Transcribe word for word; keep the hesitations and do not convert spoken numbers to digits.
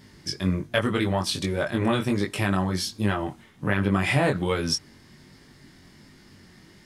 And everybody wants to do that. And one of the things that Ken always, you know, rammed in my head was